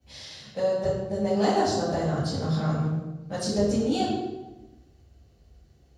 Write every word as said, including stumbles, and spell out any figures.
Da, da ne gledaš na taj način na hranu. Znači da ti nije